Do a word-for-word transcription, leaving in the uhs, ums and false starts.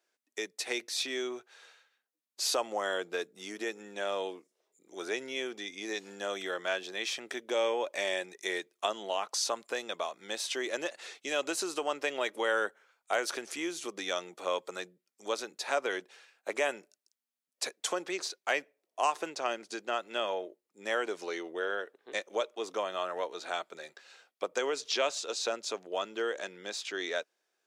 it takes you somewhere that you didn't know was in you, that you didn't know your imagination could go, and it unlocks something about mystery. And, th- you know, this is the one thing, like, where I was confused with the young pope, and I wasn't tethered. Again, t- Twin Peaks, I oftentimes did not know narratively where mm-hmm. what was going on or what was happening. But there was just a sense of wonder and mystery at